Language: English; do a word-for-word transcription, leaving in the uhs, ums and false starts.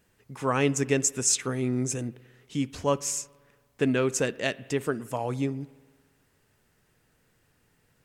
grinds against the strings and he plucks the notes at, at different volume.